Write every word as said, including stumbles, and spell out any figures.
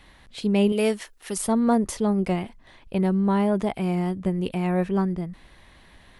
She may live for some months longer in a milder air than the air of London.